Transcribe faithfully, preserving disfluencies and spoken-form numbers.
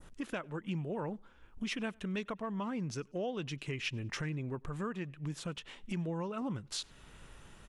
If that were immoral, we should have to make up our minds that all education and training were perverted with such immoral elements.